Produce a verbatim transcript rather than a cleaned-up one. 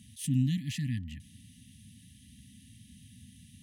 सुंदर अशें राज्य.